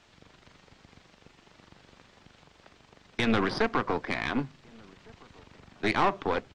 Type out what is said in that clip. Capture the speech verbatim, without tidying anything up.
In the reciprocal cam, the output